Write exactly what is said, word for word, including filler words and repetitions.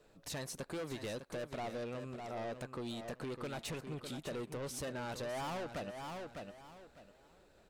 třeba něco takového vidět, to je právě jenom uh, takový, takový jako načrtnutí tady toho scénáře. Já open.